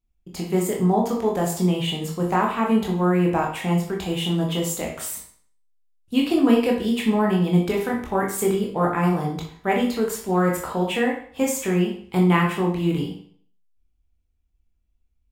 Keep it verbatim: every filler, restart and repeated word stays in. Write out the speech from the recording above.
to visit multiple destinations without having to worry about transportation logistics. You can wake up each morning in a different port city or island, ready to explore its culture, history, and natural beauty.